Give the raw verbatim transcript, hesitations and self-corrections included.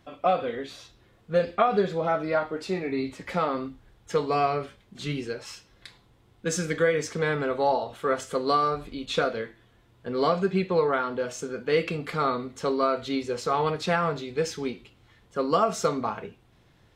of others, then others will have the opportunity to come to love Jesus. This is the greatest commandment of all, for us to love each other and love the people around us so that they can come to love Jesus. So I want to challenge you this week to love somebody.